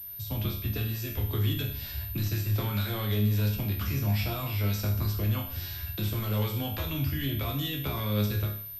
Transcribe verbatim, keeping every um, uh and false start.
sont hospitalisés pour Covid, nécessitant une réorganisation des prises en charge. Certains soignants ne sont malheureusement pas non plus épargnés par cette